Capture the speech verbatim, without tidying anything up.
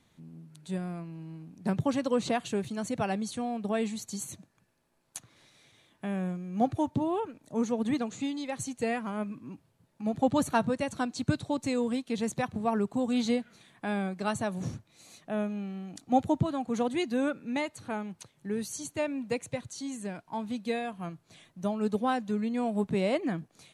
d'un, d'un projet de recherche financé par la mission Droit et Justice. Euh, mon propos aujourd'hui, donc je suis universitaire, hein, mon propos sera peut-être un petit peu trop théorique et j'espère pouvoir le corriger euh, grâce à vous. Euh, mon propos donc aujourd'hui est de mettre le système d'expertise en vigueur dans le droit de l'Union européenne